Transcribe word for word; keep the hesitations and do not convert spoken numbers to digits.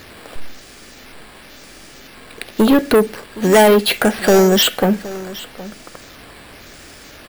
ютуб заячка солнышко.